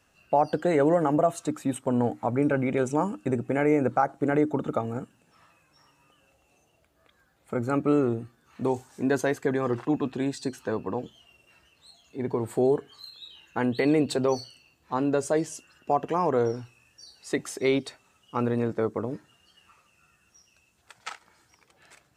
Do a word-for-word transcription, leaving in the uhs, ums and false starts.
பாட்டுக்கு எவ்வளோ number of sticks use பண்ணணும் அப்படின்ற டீட்டெயில்ஸ்லாம் இதுக்கு பின்னாடியே இந்த பேக் பின்னாடியே கொடுத்துருக்காங்க. ஃபார் எக்ஸாம்பிள் தோ இந்த சைஸ்க்கு எப்படியும் ஒரு டூ டு த்ரீ ஸ்டிக்ஸ் தேவைப்படும். இதுக்கு ஒரு ஃபோர் அண்ட் டென் இன்ச் தோ அந்த சைஸ் பாட்டுக்கெலாம் ஒரு சிக்ஸ் எயிட் அந்த ரேஞ்சில் தேவைப்படும்.